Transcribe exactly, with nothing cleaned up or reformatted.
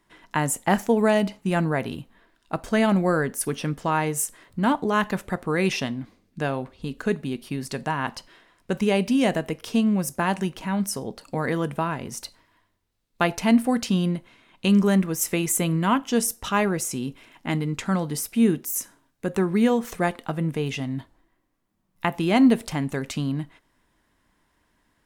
as Ethelred the Unready, a play on words which implies not lack of preparation, though he could be accused of that, but the idea that the king was badly counseled or ill-advised. By ten fourteen, England was facing not just piracy and internal disputes, but the real threat of invasion. At the end of ten thirteen,